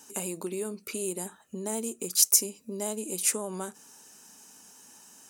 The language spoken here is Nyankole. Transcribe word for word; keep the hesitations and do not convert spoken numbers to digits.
ahaiguru y'omupiira nari ekiti nari ekyoma.